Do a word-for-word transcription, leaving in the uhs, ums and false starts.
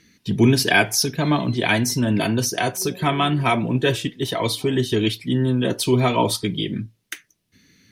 Die Bundesärztekammer und die einzelnen Landesärztekammern haben unterschiedlich ausführliche Richtlinien dazu herausgegeben.